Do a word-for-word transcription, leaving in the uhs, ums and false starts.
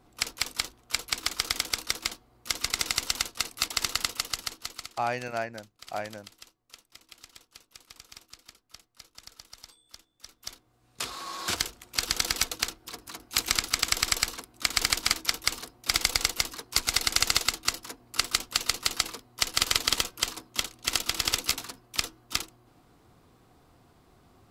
Aynen aynen. Aynen.